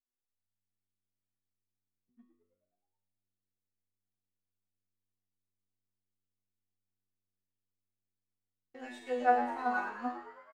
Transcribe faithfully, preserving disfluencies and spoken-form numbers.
Eu acho que eu já ouvi falar.